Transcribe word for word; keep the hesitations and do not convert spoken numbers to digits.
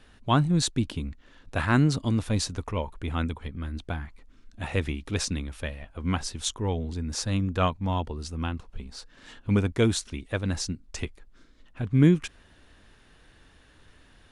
While he was speaking, the hands on the face of the clock behind the great man's back, a heavy, glistening affair of massive scrolls in the same dark marble as the mantelpiece, and with a ghostly, evanescent tick, had moved